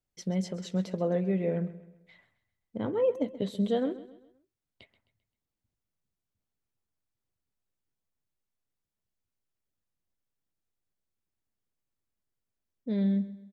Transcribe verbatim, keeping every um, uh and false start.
Çizmeye çalışma çabaları görüyorum. Ya ama iyi de yapıyorsun canım. Hmm.